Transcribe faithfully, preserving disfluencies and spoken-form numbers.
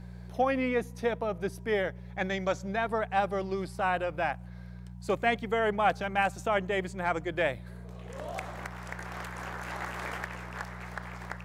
pointiest tip of the spear, and they must never, ever lose sight of that. So thank you very much. I'm Master Sergeant Davidson. Have a good day.